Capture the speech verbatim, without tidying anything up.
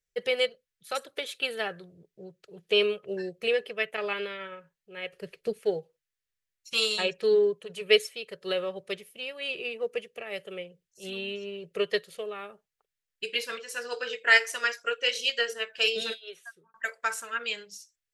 Dependendo só tu pesquisar do o o tem o clima que vai estar lá na na época que tu for. Sim, Aí sim. tu tu diversifica, tu leva roupa de frio e e roupa de praia também, Sim, sim. e protetor solar. E principalmente essas roupas de praia que são mais protegidas, né, porque aí já fica Isso. com uma preocupação a menos.